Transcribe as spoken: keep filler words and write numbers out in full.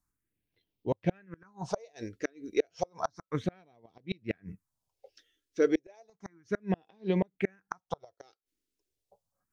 وكانوا له فيئا، كانوا يأخذهم أسارى وعبيد يعني، فبذلك يسمى أهل مكة الطلقاء.